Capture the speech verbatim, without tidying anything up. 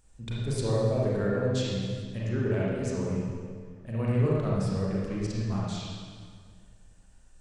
and took the sword by the girdle and sheath, and drew it out easily. And when he looked on the sword, it pleased him much.